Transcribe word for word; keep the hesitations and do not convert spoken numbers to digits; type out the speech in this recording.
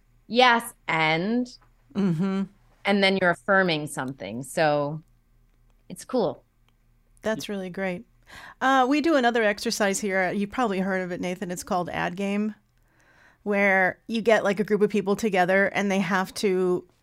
yes, and mm-hmm. and then you're affirming something. So it's cool. That's really great. Uh, we do another exercise here. You've probably heard of it, Nathan. It's called Ad Game, where you get like a group of people together and they have to